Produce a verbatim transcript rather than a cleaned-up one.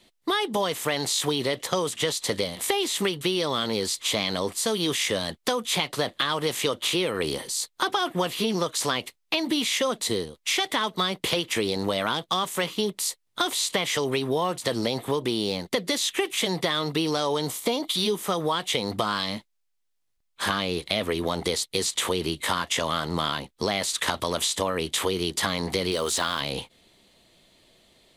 My boyfriend, Sweeter, told just today. Face reveal on his channel, so you should. Go check that out if you're curious about what he looks like. And be sure to check out my Patreon, where I offer heaps of special rewards. The link will be in the description down below. And thank you for watching. Bye. Hi everyone, this is Tweety Cacho. On my last couple of story Tweety Time videos, I